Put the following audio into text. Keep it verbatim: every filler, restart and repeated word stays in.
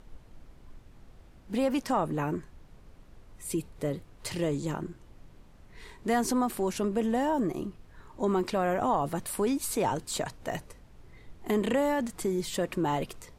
Bredvid tavlan sitter tröjan. Den som man får som belöning om man klarar av att få i sig allt köttet. En röd t-shirt märkt